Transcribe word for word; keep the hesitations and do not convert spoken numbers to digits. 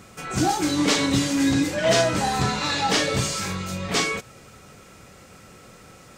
Tell me when you realize